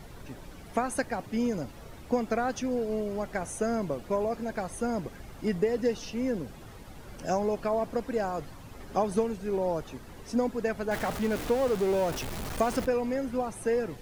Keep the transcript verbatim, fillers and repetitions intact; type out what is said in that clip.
faça capina, contrate uma caçamba, coloque na caçamba e dê destino a um local apropriado, aos donos de lote. Se não puder fazer a capina toda do lote, faça pelo menos o aceiro.